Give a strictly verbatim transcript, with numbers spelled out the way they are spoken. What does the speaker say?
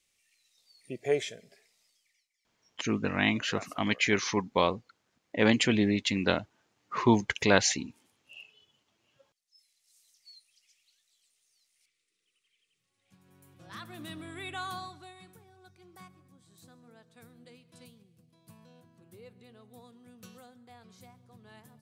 Be patient. Through the ranks of amateur football, eventually reaching the Hoofdklasse. I remember it all very well. Looking back, it was the summer I turned eighteen. We lived in a one-room, run-down shack on the outside.